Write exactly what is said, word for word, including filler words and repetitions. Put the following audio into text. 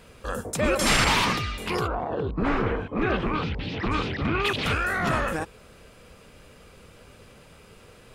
Terrible.